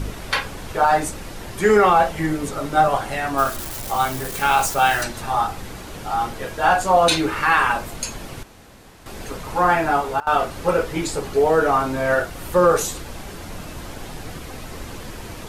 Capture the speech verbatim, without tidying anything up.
Guys, do not use a metal hammer on your cast iron top. Um, if that's all you have, for crying out loud, put a piece of board on there first.